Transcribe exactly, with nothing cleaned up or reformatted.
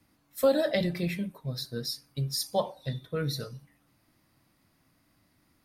Further education courses in sport and tourism.